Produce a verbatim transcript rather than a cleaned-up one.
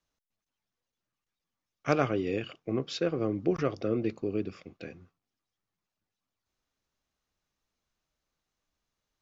À l'arrière, on observe un beau jardin décoré de fontaines.